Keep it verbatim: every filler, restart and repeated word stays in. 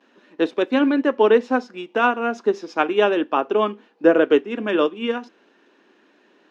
especialmente por esas guitarras que se salía del patrón de repetir melodías